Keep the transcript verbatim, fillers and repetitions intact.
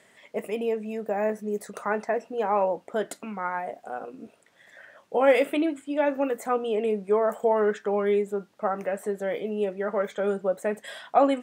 If any of you guys need to contact me, I'll put my, um, or if any of you guys want to tell me any of your horror stories with prom dresses or any of your horror stories with websites, I'll leave